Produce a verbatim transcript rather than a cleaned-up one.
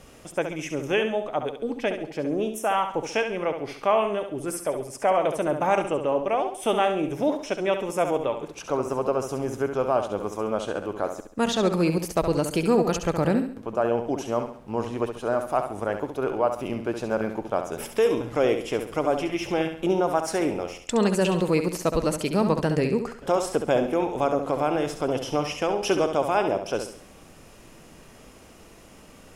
Postawiliśmy wymóg, aby uczeń, uczennica w poprzednim roku szkolnym uzyskał, uzyskała ocenę bardzo dobrą, co najmniej dwóch przedmiotów zawodowych. Szkoły zawodowe są niezwykle ważne w rozwoju naszej edukacji. Marszałek województwa podlaskiego Łukasz Prokory podają uczniom możliwość posiadania fachu w ręku, który ułatwi im bycie na rynku pracy. W tym projekcie wprowadziliśmy innowacyjność. Członek zarządu województwa podlaskiego Bogdan Dejuk. To stypendium uwarunkowane jest koniecznością przygotowania przez